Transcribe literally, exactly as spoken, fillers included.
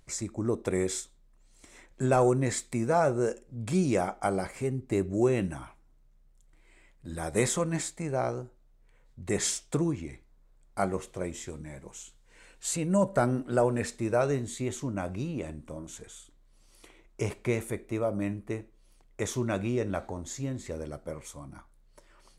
Versículo tres. La honestidad guía a la gente buena. La deshonestidad destruye a los traicioneros. Si notan, la honestidad en sí es una guía, entonces. Es que efectivamente es una guía en la conciencia de la persona.